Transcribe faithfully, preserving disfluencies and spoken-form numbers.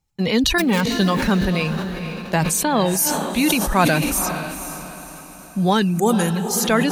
an international company that sells beauty products. One woman started